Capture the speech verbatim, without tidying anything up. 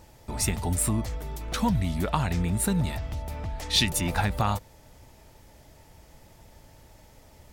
有限公司，创立于二零零三年，是集开发